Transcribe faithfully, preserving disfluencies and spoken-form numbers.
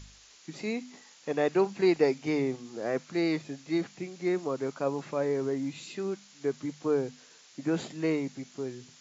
You see, and I don't play that game. I play the drifting game or the cover fire where you shoot the people, you don't slay people.